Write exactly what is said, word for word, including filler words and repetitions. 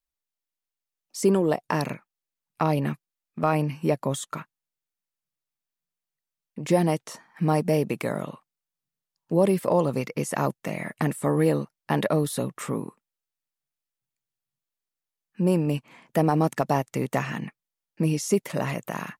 Sinulle R. Aina, vain ja koska. Janet, my baby girl. What if all of it is out there and for real and oh so true? Mimmi, tämä matka päättyy tähän. Mihin sit lähetään?